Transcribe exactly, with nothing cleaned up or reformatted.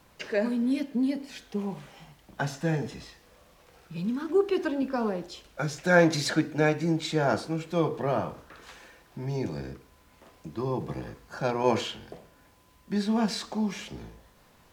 Ой, нет, нет, что? Останьтесь. Я не могу, Петр Николаевич. Останьтесь хоть на один час. Ну что, право. Милая, добрая, хорошая. Без вас скучно.